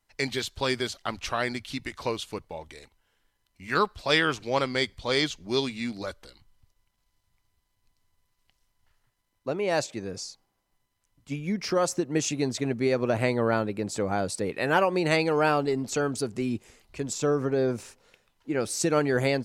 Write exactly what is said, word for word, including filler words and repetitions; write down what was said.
and just play this I'm trying to keep it close football game. Your players want to make plays. Will you let them? Let me ask you this. Do you trust that Michigan's going to be able to hang around against Ohio State? And I don't mean hang around in terms of the conservative, you know, sit on your hands